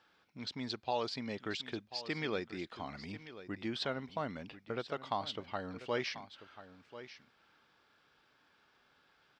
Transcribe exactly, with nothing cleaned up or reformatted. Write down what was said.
This means that policymakers could stimulate the economy, reduce unemployment, but at the cost of higher inflation.